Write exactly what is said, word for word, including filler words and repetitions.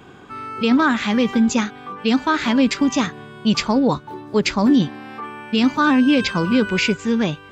莲花儿还未分家，莲花还未出嫁，你瞅我，我瞅你，莲花儿越瞅越不是滋味。